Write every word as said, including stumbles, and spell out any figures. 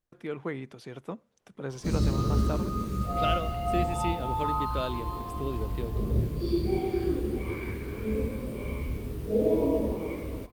divertido el jueguito, ¿cierto? ¿Te parece si lo hacemos más tarde? Claro, sí, sí, sí. A lo mejor invito a alguien porque estuvo divertido con nosotros.